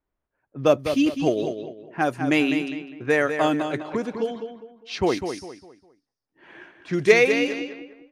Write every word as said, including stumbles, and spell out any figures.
The people have made their unequivocal choice. Today,